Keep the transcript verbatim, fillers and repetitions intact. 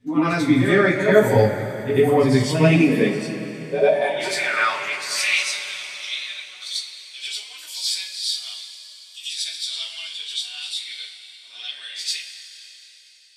You want us to be very careful if one's explaining things. That, using analogies. There's a wonderful sentence, um, a few sentences. I wanted to just ask you to elaborate.